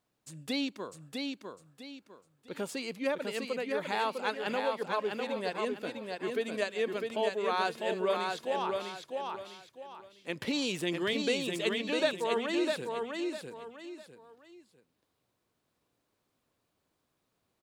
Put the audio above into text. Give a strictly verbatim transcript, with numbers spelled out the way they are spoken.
Deeper, deeper, deeper. Because see, if you have an infant at your house, I, I know what you're probably feeding that infant. You're feeding that infant pulverized and runny squash, and peas and green beans, and you do that for a reason.